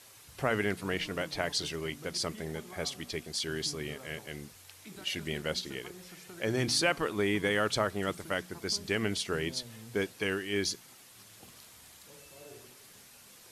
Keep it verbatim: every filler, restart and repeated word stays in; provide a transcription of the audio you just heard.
private information about taxes are leaked, that's something that has to be taken seriously and, and should be investigated. And then separately, they are talking about the fact that this demonstrates that there is